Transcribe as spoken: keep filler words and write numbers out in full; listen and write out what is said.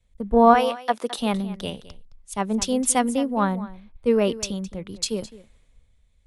The Boy of the Canongate, seventeen seventy-one through eighteen thirty-two.